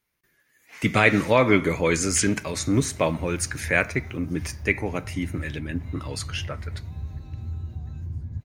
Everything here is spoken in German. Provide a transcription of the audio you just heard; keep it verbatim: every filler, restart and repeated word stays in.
Die beiden Orgelgehäuse sind aus Nussbaumholz gefertigt und mit dekorativen Elementen ausgestattet.